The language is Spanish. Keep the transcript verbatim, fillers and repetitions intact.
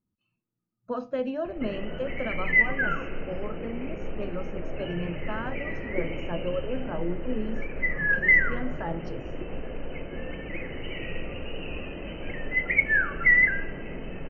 Posteriormente trabajó a las órdenes de los experimentados realizadores Raúl Ruiz y Cristian Sánchez.